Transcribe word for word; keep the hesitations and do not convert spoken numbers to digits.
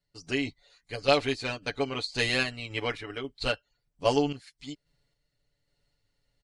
езды, казавшийся на таком расстоянии не больше блюдца, валун в пи...